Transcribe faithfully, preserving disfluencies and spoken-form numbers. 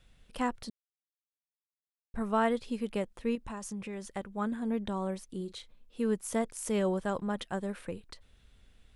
Captain provided he could get three passengers at one hundred dollars each, he would set sail without much other freight.